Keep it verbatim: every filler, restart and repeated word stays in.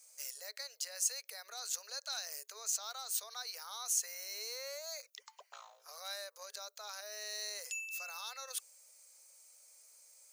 लेकिन जैसे camera zoom लेता है तो वो सारा सोना यहाँ से गायब हो जाता है। फरहान और उस